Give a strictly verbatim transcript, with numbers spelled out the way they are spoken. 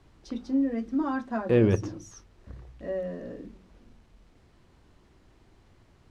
Çiftçinin üretimi artar diyorsunuz. Evet. Ee,